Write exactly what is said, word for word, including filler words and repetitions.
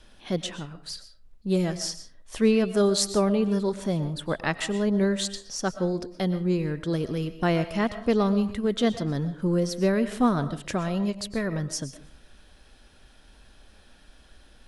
Hedgehogs. Yes, three of those thorny little things were actually nursed, suckled, and reared lately by a cat belonging to a gentleman who is very fond of trying experiments of them.